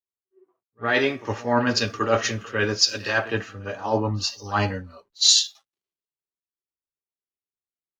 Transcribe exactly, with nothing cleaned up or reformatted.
Writing, performance, and production credits adapted from the album's liner notes.